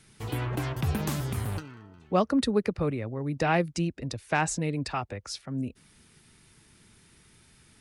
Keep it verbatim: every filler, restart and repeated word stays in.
Welcome to Wikipedia, where we dive deep into fascinating topics from the